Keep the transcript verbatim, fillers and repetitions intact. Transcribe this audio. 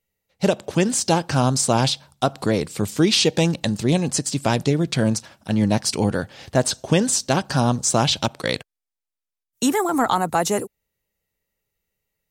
Hit up quince.com slash upgrade for free shipping and three sixty-five day returns on your next order. That's quince.com slash upgrade. Even when we're on a budget,